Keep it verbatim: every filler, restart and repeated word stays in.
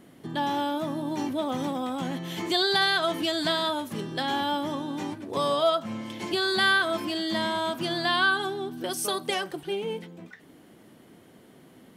love, oh, your love, your love, your love, oh, your love, your love, your love feels so damn complete.